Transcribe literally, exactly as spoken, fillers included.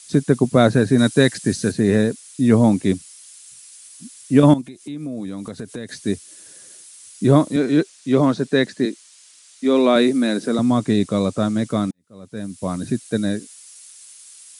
sitten kun pääsee siinä tekstissä siihen johonkin, johonkin imuun, jonka se teksti, johon, johon se teksti jollain ihmeellisellä magiikalla tai mekaniikalla tempaa, niin sitten ne